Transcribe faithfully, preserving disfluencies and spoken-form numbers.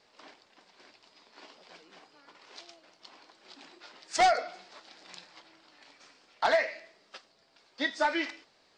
Feu! Allez! Quitte sa vie!